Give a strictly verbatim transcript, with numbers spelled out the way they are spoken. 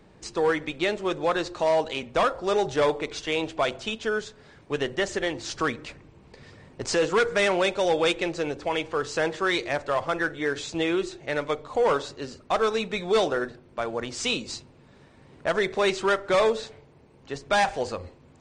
Story begins with what is called a dark little joke exchanged by teachers with a dissident streak. It says, Rip Van Winkle awakens in the twenty-first century after a hundred-year snooze, and of course is utterly bewildered by what he sees. Every place Rip goes just baffles him.